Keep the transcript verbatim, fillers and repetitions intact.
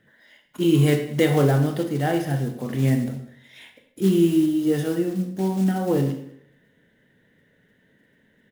Y dije- dejó la moto tirada y salió corriendo. Y eso dio un poco una vuelta.